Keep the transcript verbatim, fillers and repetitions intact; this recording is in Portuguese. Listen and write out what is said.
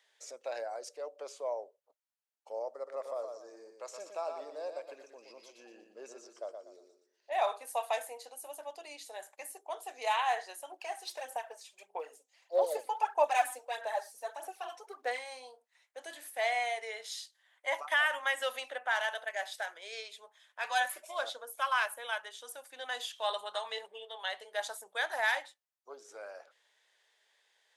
sessenta reais, que é o pessoal cobra para fazer, para sentar ali, né, naquele conjunto de mesas e cadeiras. É, o que só faz sentido se você for turista, né? Porque se, quando você viaja, você não quer se estressar com esse tipo de coisa. Então, é. se for para cobrar cinquenta reais por sentar, você fala, tudo bem, eu tô de férias, é caro, mas eu vim preparada para gastar mesmo. Agora, se, poxa, você tá lá, sei lá, deixou seu filho na escola, vou dar um mergulho no mar e tem que gastar cinquenta reais? Pois é.